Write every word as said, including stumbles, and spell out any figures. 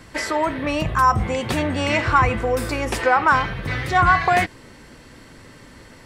episode में आप देखेंगे हाई वोल्टेज ड्रामा, जहां पर